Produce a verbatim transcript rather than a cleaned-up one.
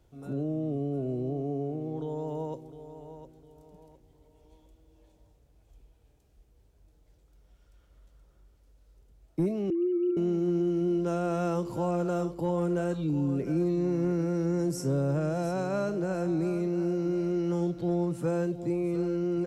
كورا إنا خلقنا الإنسان من نطفة